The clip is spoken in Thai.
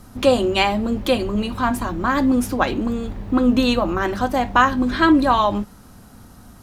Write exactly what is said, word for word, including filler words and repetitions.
เก่งไงมึงเก่งมึงมีความสามารถมึงสวยมึงมึงดีกว่ามันเข้าใจปะมึงห้ามยอม